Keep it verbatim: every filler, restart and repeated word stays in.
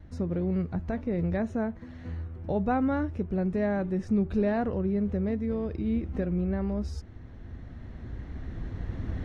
sobre un ataque en Gaza, Obama que plantea desnuclear Oriente Medio y terminamos